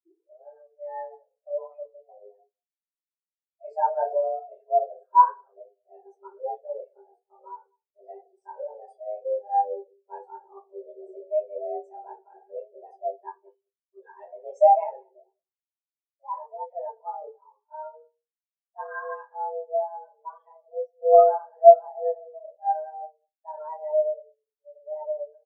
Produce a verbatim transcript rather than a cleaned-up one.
Ich habe also, ich wollte fragen, ob ich das machen möchte, ob ich von das Format besetzen soll. Und deswegen, ähm, weil es heute auch um die Musik geht, die wir jetzt ja bald veröffentlichen, deswegen dachte ich, unterhalte ich mich sehr gerne mit dir. Ja, sehr schön, das freue ich auch. Ähm, da ähm, wir wahrscheinlich nicht nur HörerInnen äh, dabei sein werden,